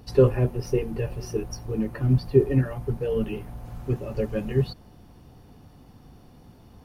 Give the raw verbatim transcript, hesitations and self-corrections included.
still have the same deficits when it comes to interoperability with other vendors?